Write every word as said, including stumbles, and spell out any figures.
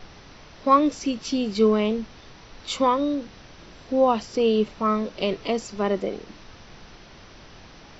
Huang Shiqi Zhuan, Chuang Hua Fang and S Varadhan.